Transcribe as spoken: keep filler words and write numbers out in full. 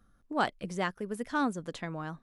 What exactly was the cause of the turmoil?